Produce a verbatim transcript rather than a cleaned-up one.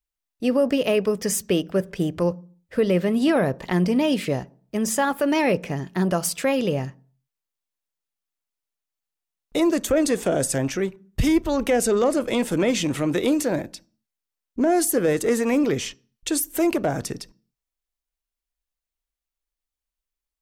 You will be able to speak with people who live in Europe and in Asia, in South America and Australia. In the twenty-first century, people get a lot of information from the internet. Most of it is in English. Just think about it.